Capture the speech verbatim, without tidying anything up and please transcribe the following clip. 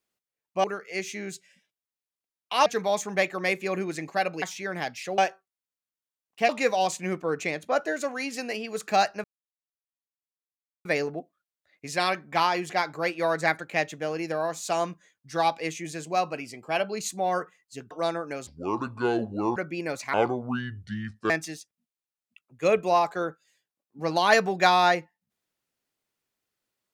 Shoulder issues. Option balls from Baker Mayfield, who was incredibly last year and had shoulder. Can't give Austin Hooper a chance, but there's a reason that he was cut and available. He's not a guy who's got great yards after catch ability. There are some drop issues as well, but he's incredibly smart. He's a good runner, knows where to go, where to be, knows how, how to read defenses. Good blocker, reliable guy.